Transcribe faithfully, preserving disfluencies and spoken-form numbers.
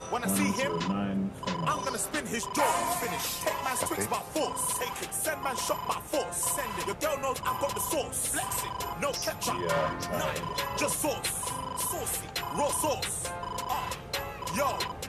When I see him, I'm gonna spin his jaw. Finish. Take man's tricks by force. Take it. Send man shot by force. Send it. Your girl knows I've got the sauce. Flex it. No ketchup. Yeah, no, just sauce. Saucy. Raw sauce. Uh, yo.